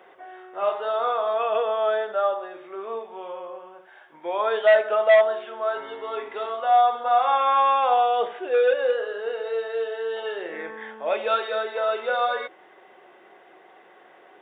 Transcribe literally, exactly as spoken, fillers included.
Adoi nadi fluvo boy gai kalam shumay boy kalam mase ay ay ay ay